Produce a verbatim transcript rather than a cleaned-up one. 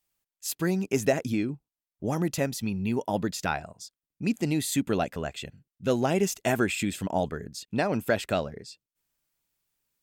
Spring, is that you? Warmer temps mean new Allbirds styles. Meet the new Superlight collection, the lightest ever shoes from Allbirds, now in fresh colors.